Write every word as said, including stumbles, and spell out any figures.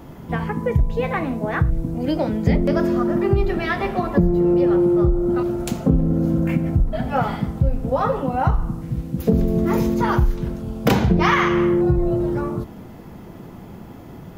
나 학교에서 피해 다닌 거야? 우리가 언제? 내가 자격증리 좀 해야 될 것 같아서 준비해왔어. 야, 너 뭐 하는 거야? 아이, 참. 야!